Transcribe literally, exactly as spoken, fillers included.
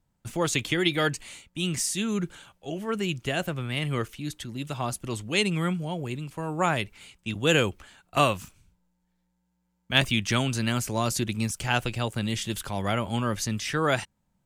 Four security guards being sued over the death of a man who refused to leave the hospital's waiting room while waiting for a ride. The widow of Matthew Jones announced a lawsuit against Catholic Health Initiatives Colorado, owner of Centura